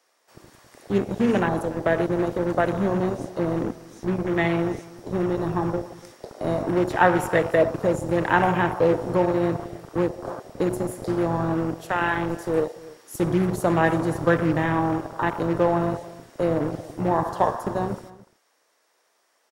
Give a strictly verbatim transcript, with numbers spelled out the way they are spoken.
you humanize everybody, to make everybody humans, and we remain human and humble, and, which I respect that, because then I don't have to go in with intensity on trying to subdue somebody, just breaking down. I can go in and more talk to them